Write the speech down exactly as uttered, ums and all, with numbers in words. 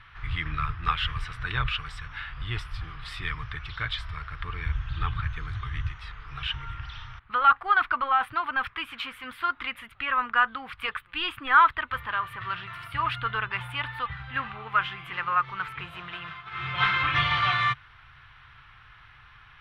гимна нашего состоявшегося есть все вот эти качества, которые нам хотелось бы видеть в нашем гимне. Волоконовка была основана в тысяча семьсот тридцать первом году. В текст песни автор постарался вложить все, что дорого сердцу любого жителя Волоконовской земли.